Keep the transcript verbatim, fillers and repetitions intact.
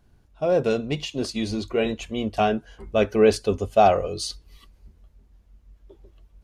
However, Michnus uses Greenwich Mean Time like the rest of the Faroes.